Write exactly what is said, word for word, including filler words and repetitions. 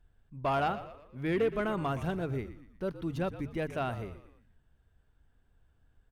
बाळा, वेडेपणा माझा नव्हे तर तुझ्या पित्याचा आहे.